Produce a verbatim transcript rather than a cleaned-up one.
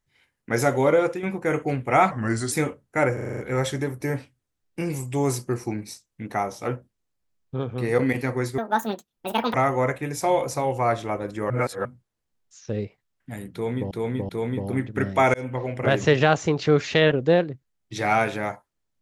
Mas agora eu tenho um que eu quero comprar. Mas Assim, eu- cara, eu acho que eu devo ter uns doze perfumes em casa, sabe? Que Uhum. realmente é uma coisa que eu Eu gosto muito, mas eu quero vou comprar. comprar agora aquele sal, Salvage lá da Dior, sabe? Sei. Aí tô me, Bom, tô me, bom, tô me, tô bom me demais. preparando pra comprar Mas ele. você já sentiu o cheiro dele? Já, já.